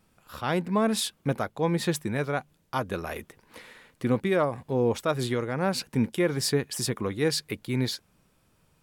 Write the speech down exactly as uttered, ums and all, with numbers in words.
Χάιντμαρς μετακόμισε στην έδρα Adelaide, την οποία ο Στάθης Γεωργανάς την κέρδισε στις εκλογές εκείνης